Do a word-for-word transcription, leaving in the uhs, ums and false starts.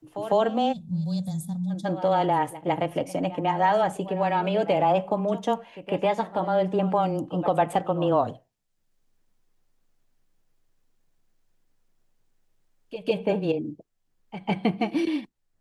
informe. Voy a pensar mucho en todas las, las reflexiones que me has dado, así que bueno, amigo, te agradezco mucho que te hayas tomado el tiempo en, en conversar conmigo hoy. Que estés bien.